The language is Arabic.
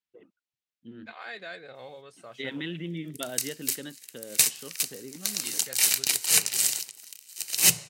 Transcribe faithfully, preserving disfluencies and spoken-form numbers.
إمم. لأ عادي، عادي هو بس هي عشان ميل دي مين بقى؟ ديّة اللي كانت في في الشرطة تقريبًا دي اللي والّا؟ كانت في الجزء التاني.